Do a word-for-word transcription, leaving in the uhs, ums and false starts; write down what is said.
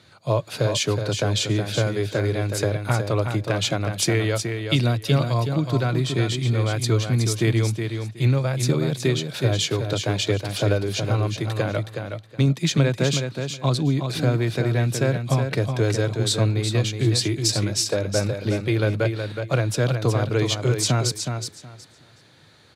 A felsőoktatási felvételi rendszer átalakításának célja, így látja a Kulturális és Innovációs Minisztérium innovációért és felsőoktatásért felelős államtitkára. Mint ismeretes, az új felvételi rendszer a kétezer-huszonnégyes őszi szemeszterben lép életbe. A rendszer továbbra is ötszáz